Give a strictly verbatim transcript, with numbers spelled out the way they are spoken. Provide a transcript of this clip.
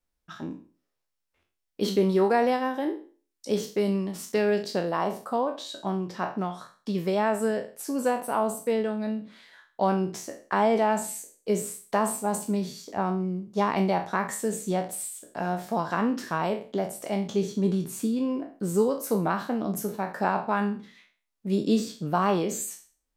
machen. Ich bin Yogalehrerin, ich bin Spiritual Life Coach und habe noch diverse Zusatzausbildungen. Und all das ist das, was mich ähm, ja in der Praxis jetzt äh, vorantreibt, letztendlich Medizin so zu machen und zu verkörpern, wie ich weiß,